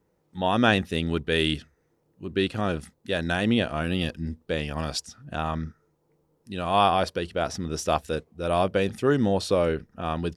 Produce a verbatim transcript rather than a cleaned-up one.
my main thing would be would be kind of yeah naming it, owning it, and being honest. Um, you know, I, I speak about some of the stuff that that I've been through more so um, with